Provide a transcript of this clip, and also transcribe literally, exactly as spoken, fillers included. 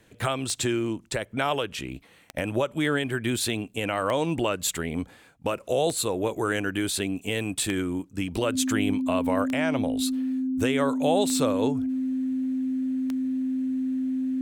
comes to technology and what we're introducing in our own bloodstream, but also what we're introducing into the bloodstream of our animals. They are also